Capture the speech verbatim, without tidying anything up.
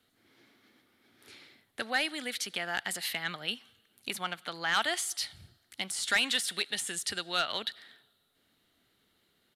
The way we live together as a family is one of the loudest and strangest witnesses to the world